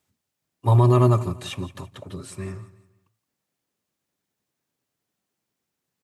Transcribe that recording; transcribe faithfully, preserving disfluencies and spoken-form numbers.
ままならなくなってしまったってことですね。